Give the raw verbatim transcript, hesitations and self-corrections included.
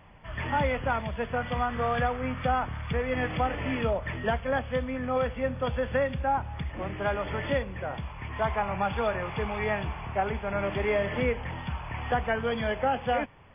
Ahí estamos, se están tomando el agüita, se viene el partido, la clase mil novecientos sesenta contra los ochenta, sacan los mayores, usted muy bien, Carlito no lo quería decir, saca el dueño de casa.